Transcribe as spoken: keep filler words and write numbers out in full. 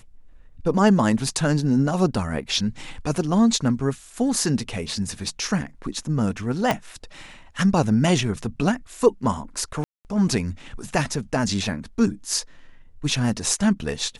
But my mind was turned in another direction by the large number of false indications of his track which the murderer left, and by the measure of the black footmarks corresponding with that of Daddy Jacques' boots, which I had established